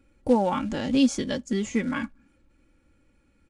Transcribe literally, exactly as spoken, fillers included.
过往的历史的资讯嘛。